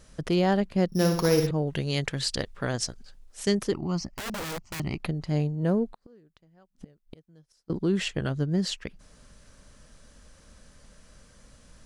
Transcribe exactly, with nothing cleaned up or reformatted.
but the attic had no great holding interest at present, since it was evident that it contained no clue to help them in the solution of the mystery.